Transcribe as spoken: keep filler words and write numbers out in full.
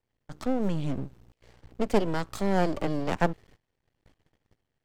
قومهم، مثل ما قال العبد